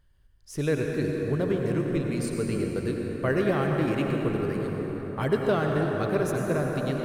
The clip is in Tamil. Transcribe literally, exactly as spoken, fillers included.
சிலருக்கு உணவை நெருப்பில் வீசுவது என்பது பழைய ஆண்டு எரிக்கப்படுவதையும் அடுத்த ஆண்டு மகர சங்கராந்தியின்